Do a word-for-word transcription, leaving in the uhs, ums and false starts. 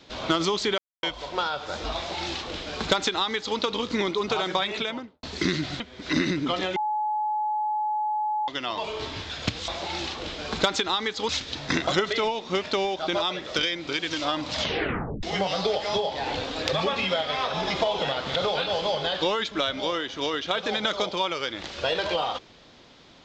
Na, such sie da. Kannst den Arm jetzt runterdrücken und unter dein Bein klemmen? Genau. Kannst den Arm jetzt runter. Hüfte hoch, Hüfte hoch, den Arm drehen, dreh dir den Arm. Ruhig bleiben, ruhig, ruhig. Halt den in der Kontrolle, René.